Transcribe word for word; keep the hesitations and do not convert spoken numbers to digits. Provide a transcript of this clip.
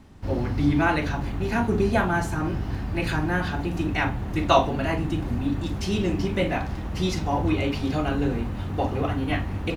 โอ้ดีมากเลยครับนี่ถ้าคุณพิทยามาซ้ำในครั้งหน้าครับจริงๆแอบติดต่อผมมาได้จริงๆผมมีอีกที่หนึ่งที่เป็นแบบที่เฉพาะ วี ไอ พี เท่านั้นเลยบอกเลยว่าอันนี้เนี่ย